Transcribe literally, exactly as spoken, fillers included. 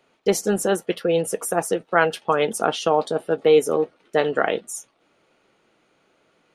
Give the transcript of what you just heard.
Distances between successive branch points are shorter for basal dendrites.